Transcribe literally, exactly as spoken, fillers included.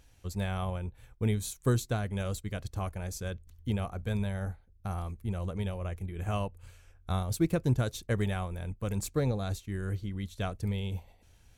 now. And when he was first diagnosed, we got to talk, and I said, you know, I've been there. Um, you know, let me know what I can do to help. Uh, so we kept in touch every now and then. But in spring of last year, he reached out to me.